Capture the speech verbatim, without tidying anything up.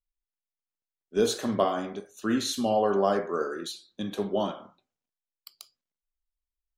This combined three smaller libraries into one.